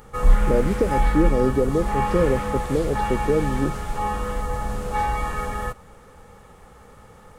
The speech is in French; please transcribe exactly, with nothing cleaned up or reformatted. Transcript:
La littérature a également compté à l'affrontement entre Guan Yu.